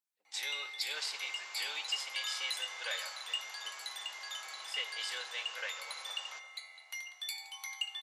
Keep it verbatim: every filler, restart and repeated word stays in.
じゅう, じゅうシリーズじゅういちシリーズシーズンぐらいあってにせんにじゅうねんぐらいに終わったのかな。